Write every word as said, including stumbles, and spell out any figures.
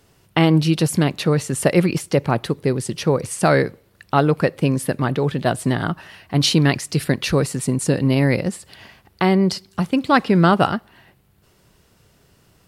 And you just make choices. So every step I took, there was a choice. So I look at things that my daughter does now, and she makes different choices in certain areas. And I think, like your mother,